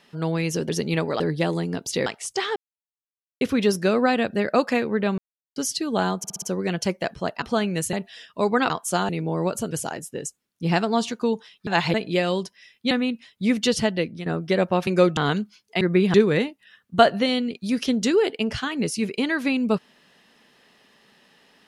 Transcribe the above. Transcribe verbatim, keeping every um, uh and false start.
noise or there's, you know, where they're yelling upstairs, like, stop. If we just go right up there, okay, we're done. It was too loud. So we're going to take that play, I'm playing this in, or we're not outside anymore. What's up besides this? You haven't lost your cool. You haven't yelled. You know what I mean? You've just had to, you know, get up off and go time and you're behind, do it. But then you can do it in kindness. You've intervened before.